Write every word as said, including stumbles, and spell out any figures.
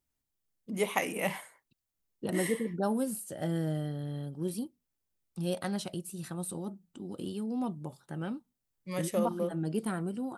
دي حقيقة. لما جيت اتجوز آه جوزي، هي انا شقتي خمس اوض وايه ومطبخ، تمام. ما شاء المطبخ الله. لما جيت اعمله